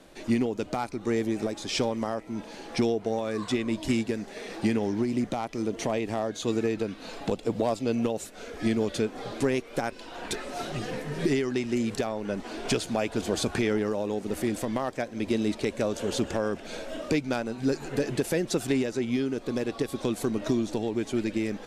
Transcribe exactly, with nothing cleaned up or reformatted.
You know, the battle bravery, the likes of Sean Martin, Joe Boyle, Jamie Keegan, you know, really battled and tried hard, so they did, and, but it wasn't enough, you know, to break that early lead down, and just Michaels were superior all over the field. From Mark Anthony McGinley's kickouts were superb. Big man, and defensively as a unit they made it difficult for McCool's the whole way through the game.